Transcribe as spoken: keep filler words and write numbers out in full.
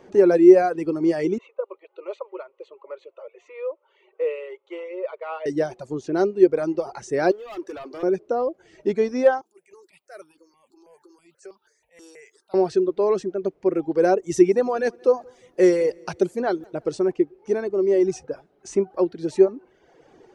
Yo hablaría de economía ilícita porque esto no es ambulante, es un comercio establecido eh, que acá ya está funcionando y operando hace años ante el abandono del Estado y que hoy día, porque nunca es tarde, como, como, como he dicho, eh, estamos haciendo todos los intentos por recuperar y seguiremos en esto eh, hasta el final. Las personas que quieran economía ilícita sin autorización